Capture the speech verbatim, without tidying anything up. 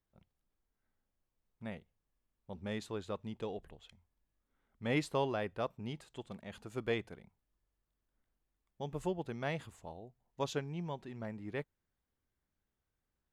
Nee, want meestal is dat niet de oplossing. Meestal leidt dat niet tot een echte verbetering. Want bijvoorbeeld in mijn geval was er niemand in mijn direct